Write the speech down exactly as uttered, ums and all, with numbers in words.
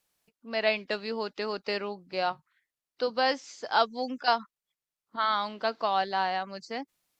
मेरा इंटरव्यू होते होते रुक गया। तो बस अब उनका, हाँ उनका कॉल आया मुझे।